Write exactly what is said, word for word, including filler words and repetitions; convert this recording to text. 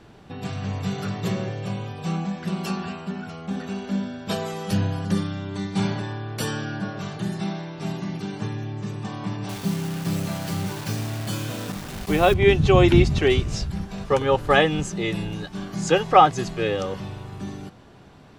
We hope you enjoy these treats from your friends in Saint Francisville.